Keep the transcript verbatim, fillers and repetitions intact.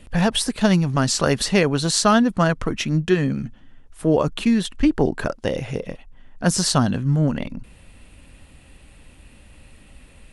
Perhaps the cutting of my slave's hair was a sign of my approaching doom, for accused people cut their hair as a sign of mourning.